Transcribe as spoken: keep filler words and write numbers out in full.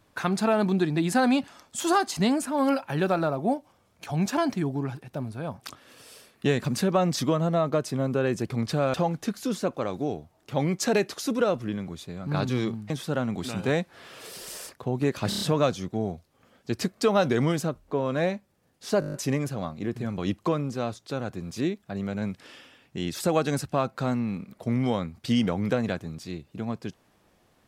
감찰하는 분들인데 이 사람이 수사 진행 상황을 알려달라고 경찰한테 요구를 했다면서요? 예, 감찰반 직원 하나가 지난달에 이제 경찰청 특수수사과라고 경찰의 특수부라 불리는 곳이에요. 그러니까 음. 아주 수사라는 곳인데 네. 거기에 가셔가지고 이제 특정한 뇌물 사건의 수사 진행 상황, 이를테면 뭐 입건자 숫자라든지 아니면은 이 수사 과정에서 파악한 공무원 비명단이라든지 이런 것들